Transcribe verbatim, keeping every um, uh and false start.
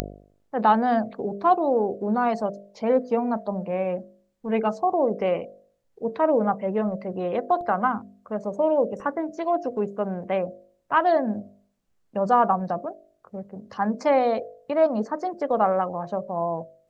근데 나는 그 오타루 운하에서 제일 기억났던 게 우리가 서로 이제 오타루 운하 배경이 되게 예뻤잖아. 그래서 서로 이렇게 사진 찍어주고 있었는데 다른 여자 남자분? 그 단체 일행이 사진 찍어달라고 하셔서